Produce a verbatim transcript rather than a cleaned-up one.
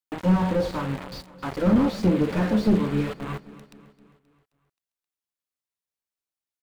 a tres bandas: patronos, sindicatos y gobierno.